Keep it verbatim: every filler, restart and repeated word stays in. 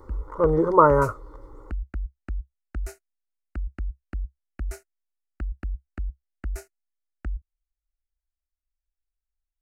ทำนี้ทำไมอ่ะ